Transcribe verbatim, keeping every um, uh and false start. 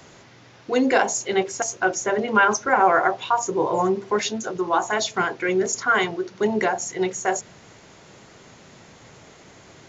Wind gusts in excess of seventy miles per hour are possible along portions of the Wasatch Front during this time, with wind gusts in excess